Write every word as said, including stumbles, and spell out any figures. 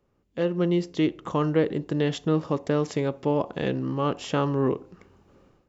Ernani Street Conrad International Hotel Singapore and Martlesham Road